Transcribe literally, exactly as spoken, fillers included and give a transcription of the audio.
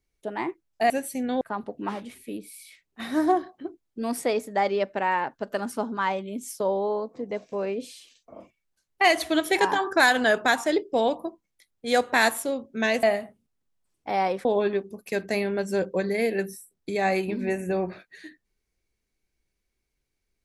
né? É, assim, no... Ficar um pouco mais difícil. Não sei se daria pra, pra transformar ele em solto e depois. É, tipo, não fica Tá. tão claro, não. Eu passo ele pouco e eu passo mais é, É, aí. olho, porque eu tenho umas o- olheiras, e aí, em Uhum. vez de eu